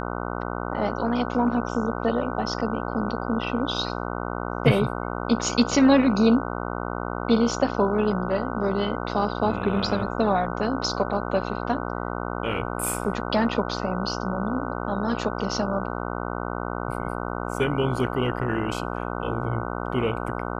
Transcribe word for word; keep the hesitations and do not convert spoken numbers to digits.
Evet, ona yapılan haksızlıkları başka bir konuda konuşuruz. Şey, İç, Ichimaru Gin bir liste favorimdi. Böyle tuhaf tuhaf gülümsemesi vardı. Psikopat da hafiften. Evet. Çocukken çok sevmiştim onu ama çok yaşamadım. Senbon Sakura Kagoyoshi. Allah'ım dur artık.